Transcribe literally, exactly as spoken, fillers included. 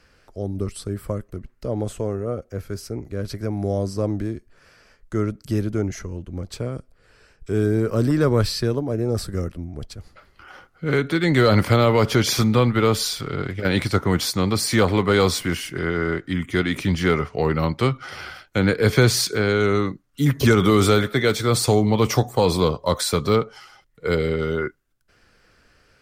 on dört sayı farkla bitti ama sonra Efes'in gerçekten muazzam bir geri dönüşü oldu maça. Ee, Ali ile başlayalım. Ali, nasıl gördün bu maçı? Ee, dediğim gibi hani Fenerbahçe açısından biraz yani iki takım açısından da siyahlı beyaz bir e, ilk yarı ikinci yarı oynandı. Yani Efes e, ilk yarıda özellikle gerçekten savunmada çok fazla aksadı. E,